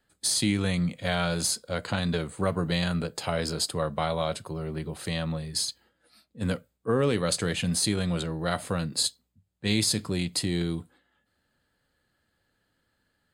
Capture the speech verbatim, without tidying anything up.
sealing as a kind of rubber band that ties us to our biological or legal families. In the early restoration, sealing was a reference basically to